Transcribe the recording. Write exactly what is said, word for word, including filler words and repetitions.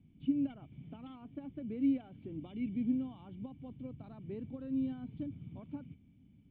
ছিনদারা তারা আস্তে আস্তে বেরিয়ে আসছেন, বাড়ির বিভিন্ন আসবাবপত্র তারা বের করে নিয়ে আসছেন, অর্থাৎ